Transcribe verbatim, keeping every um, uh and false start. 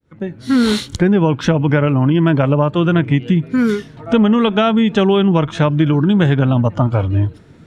ਕਹਿੰਦੇ ਵਰਕਸ਼ਾਪ ਵਗੈਰਾ ਲਾਉਣੀ ਹੈ। ਮੈਂ ਗੱਲਬਾਤ ਉਹਦੇ ਨਾਲ ਕੀਤੀ ਤੇ ਮੈਨੂੰ ਲੱਗਾ ਵੀ ਚਲੋ ਇਹਨੂੰ ਵਰਕਸ਼ਾਪ ਦੀ ਲੋੜ ਨਹੀਂ, ਵੈਸੇ ਗੱਲਾਂ ਬਾਤਾਂ ਕਰਦੇ ਹਾਂ।